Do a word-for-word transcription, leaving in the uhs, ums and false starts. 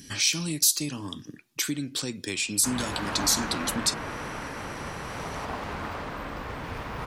Chauliac stayed on, treating plague patients and documenting symptoms.